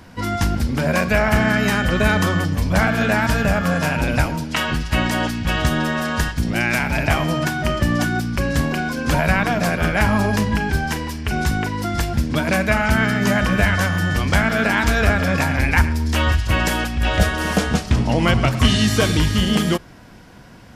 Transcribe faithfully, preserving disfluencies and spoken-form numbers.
On m'est parti samedi.